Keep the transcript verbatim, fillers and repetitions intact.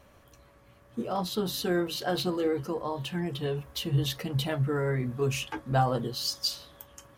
He also serves as a lyrical alternative to his contemporary Bush balladists.